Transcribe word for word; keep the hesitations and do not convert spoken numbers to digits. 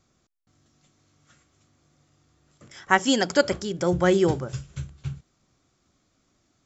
афина кто такие долбоебы